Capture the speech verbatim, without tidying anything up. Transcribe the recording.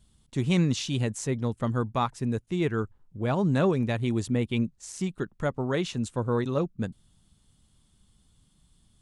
To him she had signaled from her box in the theater, well knowing that he was making secret preparations for her elopement.